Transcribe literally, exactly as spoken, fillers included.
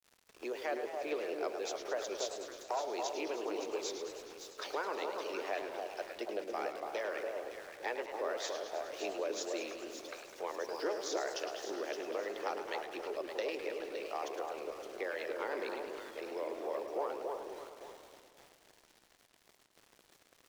You had the feeling of this presence always, even when he was clowning, he had a dignified bearing. And of course, he was the former drill sergeant who had learned how to make people obey him in the Austro-Hungarian army in World War One.